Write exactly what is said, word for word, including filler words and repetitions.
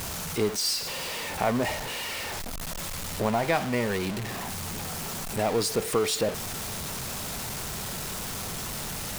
it's, I'm, when I got married, that was the first step.